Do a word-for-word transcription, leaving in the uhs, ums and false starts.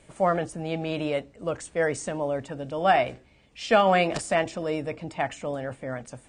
performance in the immediate looks very similar to the delayed, showing essentially the contextual interference effect.